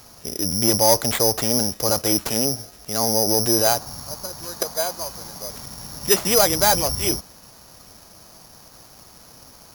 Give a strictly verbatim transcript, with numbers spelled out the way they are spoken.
be a ball control team and put up eighteen, you know, we'll, we'll do that. I thought you worked up badmouth anybody. Just you, I can badmouth you.